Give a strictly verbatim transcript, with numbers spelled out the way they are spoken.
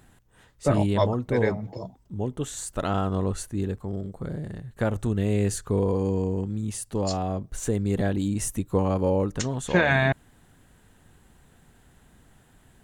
Però Sì, è vabbè, vedremo molto, un po'. molto strano lo stile comunque, cartunesco, misto a semi-realistico a volte, non lo so. Cioè,